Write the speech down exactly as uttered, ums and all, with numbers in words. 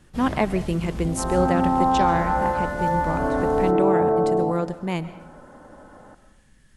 Not everything had been spilled out of the jar that had been brought with Pandora into the world of men.